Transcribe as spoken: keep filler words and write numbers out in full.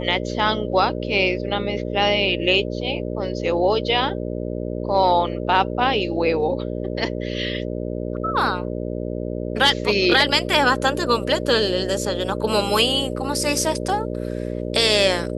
una changua, que es una mezcla de leche con cebolla, con papa y huevo. Ah, real- Sí, realmente es bastante completo el, el desayuno. Es como muy, ¿cómo se dice esto? Eh,